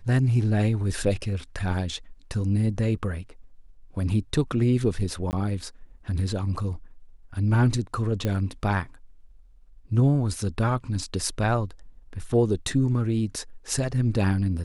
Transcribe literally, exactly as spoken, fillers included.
Then he lay with Fakir Taj till near daybreak, when he took leave of his wives and his uncle, and mounted Kurajan's back. Nor was the darkness dispelled before the two Marids set him down in the